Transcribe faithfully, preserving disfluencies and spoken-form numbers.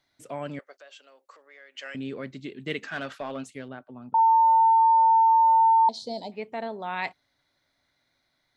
on your professional career journey, or did you did it kind of fall into your lap along the question? I get that a lot.